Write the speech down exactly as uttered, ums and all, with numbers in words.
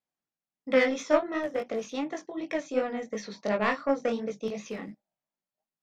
Realizó más de trescientas publicaciones de sus trabajos de investigación.